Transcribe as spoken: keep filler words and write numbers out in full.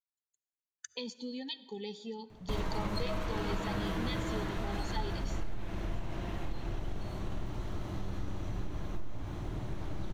Estudió en el Colegio del Convento de San Ignacio de Buenos Aires.